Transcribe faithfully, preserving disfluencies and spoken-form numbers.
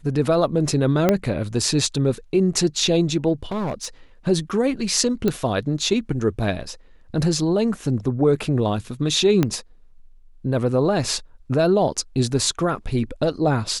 The development in America of the system of interchangeable parts has greatly simplified and cheapened repairs and has lengthened the working life of machines. Nevertheless, their lot is the scrap heap at last.